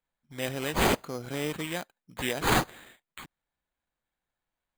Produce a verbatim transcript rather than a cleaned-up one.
Mercedes Correia Dias